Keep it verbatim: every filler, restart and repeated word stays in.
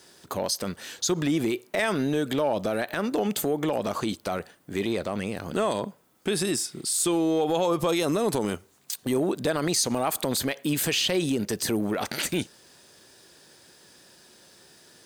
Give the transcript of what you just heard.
podcasten, så blir vi ännu gladare än de två glada skitar vi redan är. Ja, precis. Så vad har vi på agendan då, Tommy? Jo, denna midsommarafton som jag i och för sig inte tror att ni